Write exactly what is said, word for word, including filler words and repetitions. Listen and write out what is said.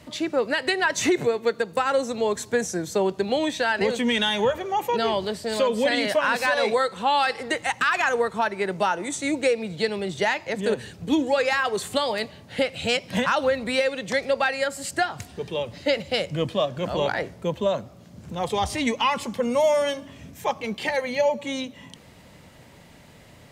Cheaper, not, they're not cheaper, but the bottles are more expensive. So with the moonshine... What was, you mean, I ain't worth it, motherfucker? No, listen, so what, what saying, are you trying I to gotta say? work hard. I gotta work hard to get a bottle. You see, you gave me Gentleman's Jack. If yeah. the Blue Royale was flowing, hint, hint, hint, I wouldn't be able to drink nobody else's stuff. Good plug. Hint, hint. Good plug, good plug. All right. Good plug. Now, so I see you entrepreneuring, fucking karaoke,